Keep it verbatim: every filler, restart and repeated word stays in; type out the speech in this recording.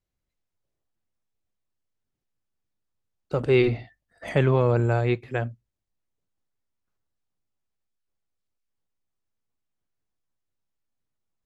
طب ايه، حلوة ولا اي كلام؟